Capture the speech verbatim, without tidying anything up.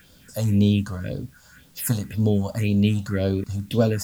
a Negro, Philip Moore, a Negro who dwelleth